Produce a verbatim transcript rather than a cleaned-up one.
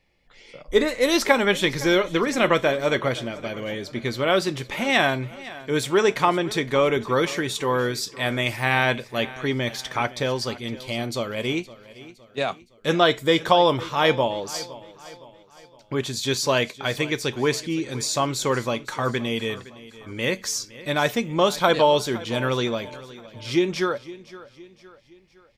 So. It, it is kind of interesting because the, the reason I brought that other question up, by the way, is because when I was in Japan, it was really common to go to grocery stores and they had like pre-mixed cocktails like in cans already. Yeah. And like they call them highballs, which is just like, I think it's like whiskey and some sort of like carbonated mix. And I think most highballs are generally like ginger